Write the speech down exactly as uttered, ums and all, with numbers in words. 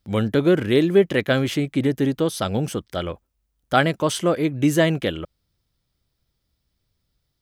म्हणटगर रेल्वे ट्रॅकाविशीं कितें तरी तो सांगूंक सोदतालो. ताणें कसलो एक डिजायन केल्लो.